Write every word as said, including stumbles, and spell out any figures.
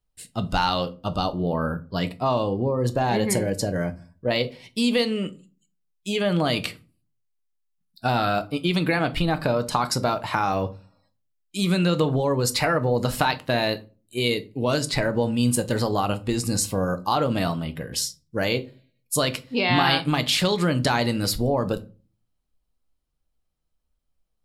about about war, like, oh, war is bad, mm-hmm. et cetera, et cetera, right? Even even like uh, even Grandma Pinako talks about how even though the war was terrible, the fact that it was terrible means that there's a lot of business for automail makers, right? It's like, yeah. my my children died in this war, but